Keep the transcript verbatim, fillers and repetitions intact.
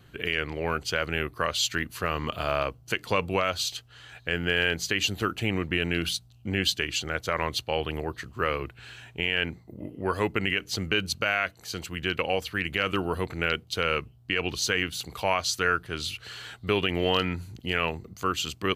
and Lawrence Avenue across the street from uh, Fit Club West. And then Station thirteen would be a new new station. That's out on Spalding Orchard Road. And we're hoping to get some bids back. Since we did all three together, we're hoping to, to be able to save some costs there, because building one, you know, versus